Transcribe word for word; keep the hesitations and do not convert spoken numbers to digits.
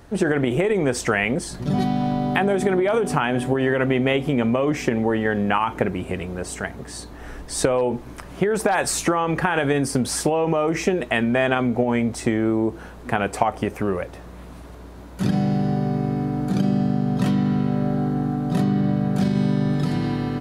You're going to be hitting the strings, and there's going to be other times where you're going to be making a motion where you're not going to be hitting the strings. So here's that strum kind of in some slow motion, and then I'm going to kind of talk you through it.